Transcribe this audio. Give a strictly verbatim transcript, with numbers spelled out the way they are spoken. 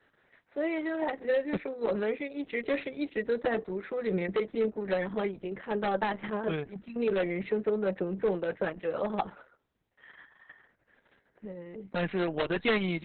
所以就感觉就是我们是一直就是一直都在读书里面被禁锢着，然后已经看到大家经历了人生中的种种的转折了。对。但是我的建议